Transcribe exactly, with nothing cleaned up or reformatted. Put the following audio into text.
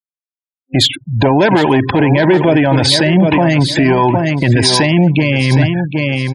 He's deliberately putting everybody on the same playing field in the same game.